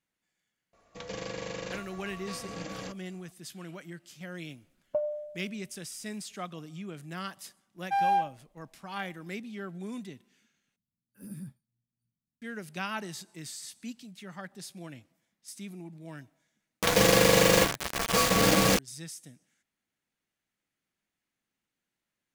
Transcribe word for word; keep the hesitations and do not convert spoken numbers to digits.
I don't know what it is that you come in with this morning, what you're carrying. Maybe it's a sin struggle that you have not let go of, or pride, or maybe you're wounded. The Spirit of God is, is speaking to your heart this morning. Stephen would warn, resistant.